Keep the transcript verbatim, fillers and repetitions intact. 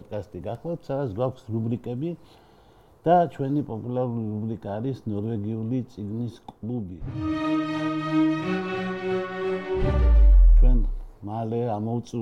პოდკასტი გახლავთ, სადაც გვაქვს რუბრიკები და ჩვენი პოპულარული რუბრიკა არის ნორვეგიული წიგნის კლუბი. ჩვენ მალე ამოვწევთ